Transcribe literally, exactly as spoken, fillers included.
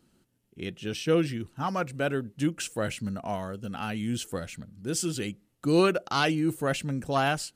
It just shows you how much better Duke's freshmen are than I U's freshmen. This is a good I U freshman class.